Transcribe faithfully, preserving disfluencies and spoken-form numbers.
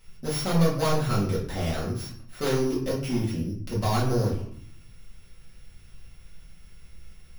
the sum of one hundred pounds free of duty to buy mourning.